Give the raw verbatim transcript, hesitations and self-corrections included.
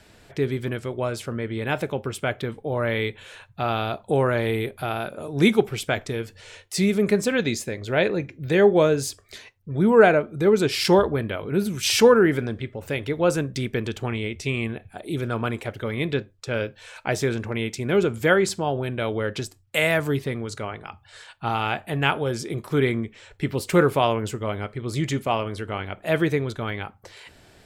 even if it was from maybe an ethical perspective or a uh, or a uh, legal perspective, to even consider these things, right? Like there was, we were at a, there was a short window. It was shorter even than people think. It wasn't deep into twenty eighteen, even though money kept going into to I C Os in twenty eighteen. There was a very small window where just everything was going up. Uh, and that was including people's Twitter followings were going up, people's YouTube followings were going up. Everything was going up.